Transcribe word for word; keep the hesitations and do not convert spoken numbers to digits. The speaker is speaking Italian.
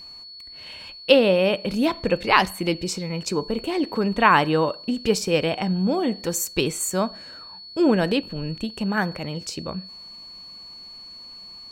e riappropriarsi del piacere nel cibo, perché al contrario il piacere è molto spesso uno dei punti che manca nel cibo.